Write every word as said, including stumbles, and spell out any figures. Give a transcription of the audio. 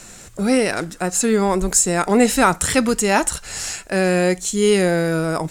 Oui, absolument. Donc c'est en effet un très beau théâtre euh, qui est euh, en,